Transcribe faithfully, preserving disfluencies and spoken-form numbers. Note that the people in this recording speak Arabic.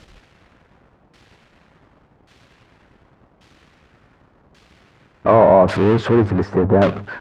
اه اه في سهولة الاستخدام.